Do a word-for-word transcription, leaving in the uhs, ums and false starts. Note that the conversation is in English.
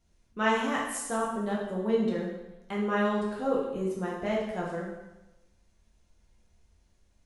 My hat's stoppin' up the winder, and my old coat is my bed cover.